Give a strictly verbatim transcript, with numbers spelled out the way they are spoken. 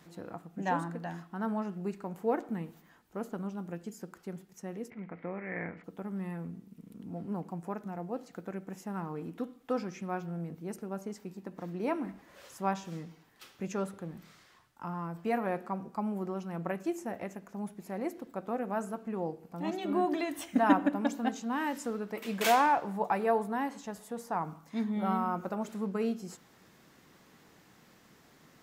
Афропрической, да, да. она может быть комфортной. Просто нужно обратиться к тем специалистам, которые, с которыми ну, комфортно работать, которые профессионалы. И тут тоже очень важный момент. Если у вас есть какие-то проблемы с вашими прическами, первое, к кому вы должны обратиться, это к тому специалисту, который вас заплел. Потому а что, не гуглить. Да, потому что начинается вот эта игра в «а я узнаю сейчас все сам», угу. потому что вы боитесь